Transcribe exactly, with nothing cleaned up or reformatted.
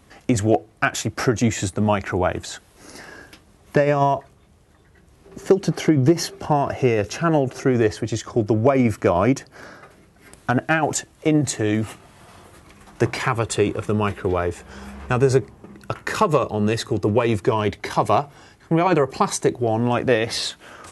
is what actually produces the microwaves. They are filtered through this part here, channeled through this, which is called the waveguide, and out into the cavity of the microwave. Now there's a, a cover on this called the waveguide cover. It can be either a plastic one like this,